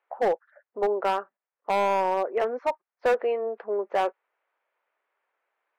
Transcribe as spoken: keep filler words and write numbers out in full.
않고 뭔가 어, 연속적인 동작을